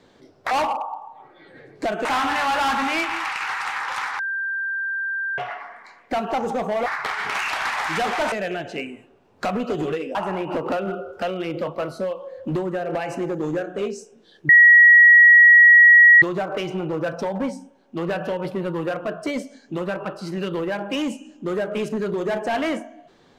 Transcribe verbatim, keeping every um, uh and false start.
करते सामने वाला आदमी तब तक उसको फॉलो जब तक रहना चाहिए, कभी तो जुड़ेगा। आज नहीं तो कल, कल नहीं तो परसों, दो हज़ार बाईस नहीं तो दो हज़ार तेईस, दो हज़ार तेईस में दो हज़ार चौबीस, दो हज़ार चौबीस नहीं तो दो हज़ार पच्चीस, दो हज़ार पच्चीस नहीं तो दो हज़ार तीस, दो हज़ार तीस नहीं तो दो हज़ार चालीस।